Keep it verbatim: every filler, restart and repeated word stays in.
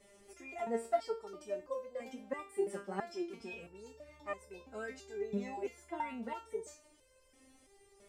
And the Special Committee on COVID nineteen Vaccine Supply, J K J M V, has been urged to review its current vaccines